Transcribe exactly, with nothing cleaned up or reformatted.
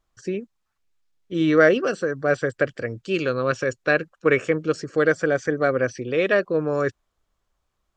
¿sí? Y ahí vas a, vas a estar tranquilo, no vas a estar, por ejemplo, si fueras a la selva brasilera, como